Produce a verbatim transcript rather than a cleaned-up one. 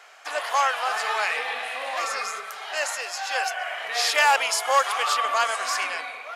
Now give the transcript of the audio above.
The car and runs away. This is this is just shabby sportsmanship if I've ever seen it.